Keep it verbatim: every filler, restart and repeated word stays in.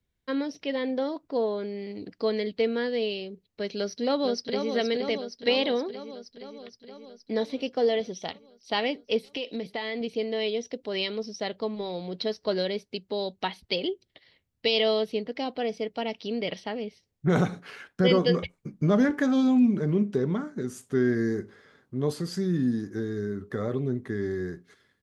Vamos quedando con, con el tema de, pues, los globos, precisamente, pero no sé qué colores usar, ¿sabes? Es que me estaban diciendo ellos que podíamos usar como muchos colores tipo pastel, pero siento que va a parecer para kinder, ¿sabes? Pero no, Entonces, no habían quedado un- en un tema, este, no sé si eh, quedaron en que